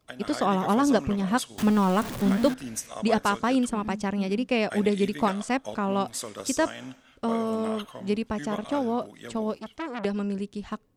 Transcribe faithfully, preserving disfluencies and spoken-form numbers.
itu seolah-olah nggak punya hak menolak untuk diapa-apain sama pacarnya. Jadi kayak udah jadi konsep kalau kita uh, jadi pacar cowok, cowok itu udah memiliki hak